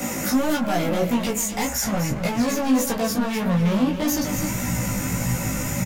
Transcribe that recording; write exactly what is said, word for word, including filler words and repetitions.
flown by it. I think it's excellent. It doesn't mean it's the best movie ever made, necessarily.